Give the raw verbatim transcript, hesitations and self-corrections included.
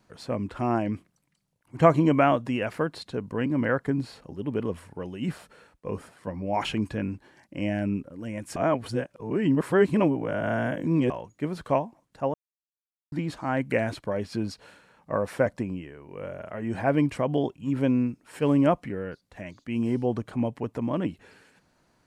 some time. We're talking about the efforts to bring Americans a little bit of relief, both from Washington and Lance. I'll you know, uh, give us a call. Tell us these high gas prices are affecting you. Uh, are you having trouble even filling up your tank, being able to come up with the money